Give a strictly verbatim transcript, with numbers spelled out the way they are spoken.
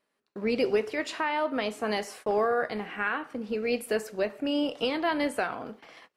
read it with your child. My son is four and a half and he reads this with me and on his own.